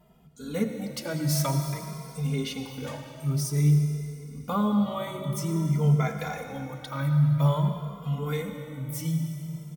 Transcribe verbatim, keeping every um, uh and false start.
Let me tell you something in Haitian Creole. You say, ban moi di ou yon bagay. One more time. Ban moi di